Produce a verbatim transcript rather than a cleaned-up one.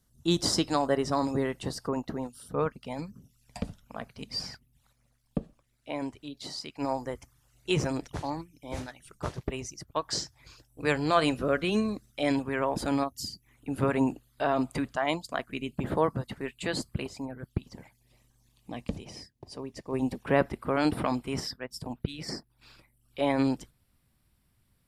each signal that is on, we're just going to invert again, like this. And each signal that isn't on, and I forgot to place this box, we're not inverting, and we're also not inverting um, two times like we did before, but we're just placing a repeater like this. So it's going to grab the current from this redstone piece, and